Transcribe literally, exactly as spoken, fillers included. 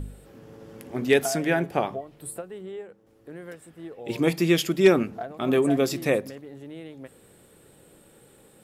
Und jetzt sind wir ein Paar. Ich möchte hier studieren, an der Universität.